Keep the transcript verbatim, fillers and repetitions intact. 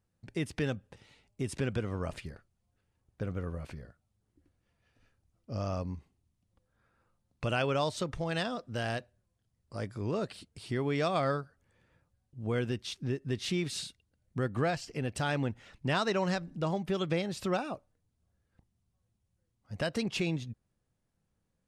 it's been a it's been a bit of a rough year. Been a bit of a rough year. Um, but I would also point out that, like, look, here we are, where the the, the Chiefs regressed in a time when now they don't have the home field advantage throughout. That thing changed